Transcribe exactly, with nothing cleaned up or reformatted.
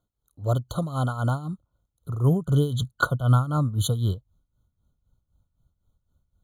वर्धमानानां road rage घटनानां विषये